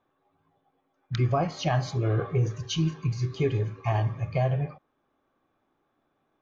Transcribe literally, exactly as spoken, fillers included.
The Vice-Chancellor is the Chief Executive and Academic